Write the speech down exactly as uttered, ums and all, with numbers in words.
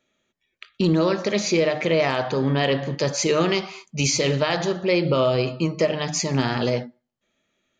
Inoltre si era creato una reputazione di selvaggio playboy internazionale.